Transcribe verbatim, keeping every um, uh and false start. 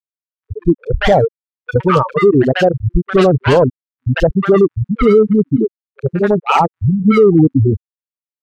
যখন আমাদের এলাকার বিদ্যুৎ জল নিকাশি জলে দূষিত হয়ে গিয়েছিল তখন আমার গা ঘুম ঘুরে অনুভূতি হয়েছে।